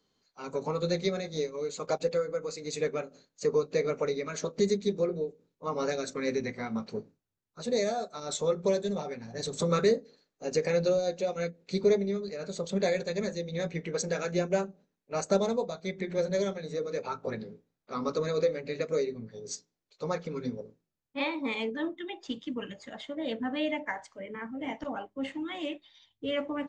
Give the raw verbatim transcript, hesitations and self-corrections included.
আর কখনো তো দেখি মানে কি ওই সকাপ চারটা একবার বসে গেছিল একবার, সে করতে একবার পড়ে গিয়ে মানে সত্যি যে কি বলবো, আমার মাথা কাজ করে এদের দেখা মাত্র। আসলে এরা সলভ করার জন্য ভাবে না, এরা সবসময় ভাবে আহ, যেখানে ধরো একটা মানে কি করে মিনিমাম, এরা তো সবসময় টার্গেট থাকে না যে মিনিমাম ফিফটি পার্সেন্ট টাকা দিয়ে আমরা রাস্তা বানাবো, বাকি ফিফটি পার্সেন্ট টাকা আমরা নিজের মধ্যে ভাগ করে নেবো। তো আমার তো মানে ওদের মেন্টালিটা পুরো এরকম হয়ে গেছে। তোমার কি মনে হয় বলো? হ্যাঁ হ্যাঁ, একদম তুমি ঠিকই বলেছো। আসলে এভাবে এরা কাজ করে, না হলে এত অল্প সময়ে এরকম